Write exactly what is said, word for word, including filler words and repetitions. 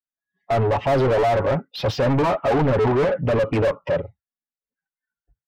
En la fase de larva s'assembla a una eruga de lepidòpter.